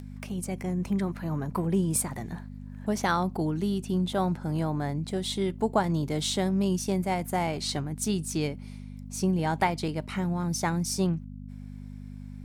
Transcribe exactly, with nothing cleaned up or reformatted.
可以再跟听众朋友们鼓励一下的呢？我想要鼓励听众朋友们，就是不管你的生命现在在什么季节，心里要带着一个盼望，相信